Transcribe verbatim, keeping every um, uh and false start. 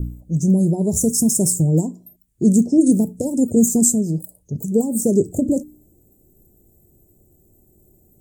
Du moins, il va avoir cette sensation-là. Et du coup, il va perdre confiance en vous. Donc là, vous allez complètement